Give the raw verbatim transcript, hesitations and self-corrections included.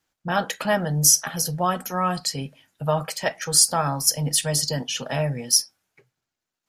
Mount Clemens has a wide variety of architectural styles in its residential areas.